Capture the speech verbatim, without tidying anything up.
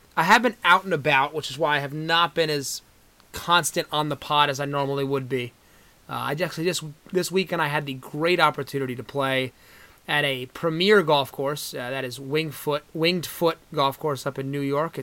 I have been out and about, which is why I have not been as constant on the pod as I normally would be. Uh, I actually just this weekend I had the great opportunity to play at a premier golf course. Uh, that is Winged Foot, Winged Foot Golf Course up in New York.